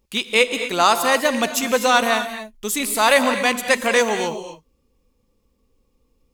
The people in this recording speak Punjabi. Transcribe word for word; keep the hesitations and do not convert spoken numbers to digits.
ਕੀ ਇਹ ਇੱਕ ਕਲਾਸ ਹੈ ਜਾਂ ਮੱਛੀ ਬਾਜ਼ਾਰ ਹੈ? ਤੁਸੀਂ ਸਾਰੇ ਹੁਣ ਬੈਂਚ ਤੇ ਖੜੇ ਹੋਵੋ।